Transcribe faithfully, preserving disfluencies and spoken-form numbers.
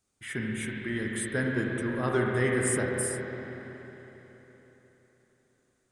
Should, should be extended to other data sets.